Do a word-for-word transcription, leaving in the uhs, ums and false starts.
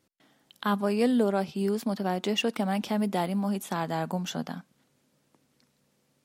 اوایل لورا هیوز متوجه شد که من کمی در این محیط سردرگم شدم.